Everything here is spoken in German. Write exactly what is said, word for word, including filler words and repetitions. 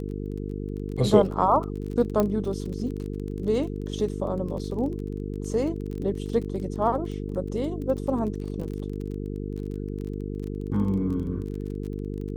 Ach so. Dann A. Wird beim Judos Musik. B. Besteht vor allem aus Rum. C. Lebt strikt vegetarisch. Oder D. Wird von Hand geknüpft. Hm.